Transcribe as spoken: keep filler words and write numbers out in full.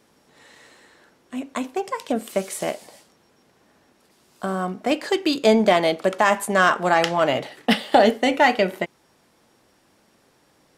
I, I think I can fix it. Um, they could be indented, but that's not what I wanted. I think I can fix it.